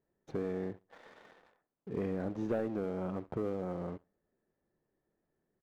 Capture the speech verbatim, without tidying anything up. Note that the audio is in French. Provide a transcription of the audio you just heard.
C'est... Et un design euh, un peu... Euh,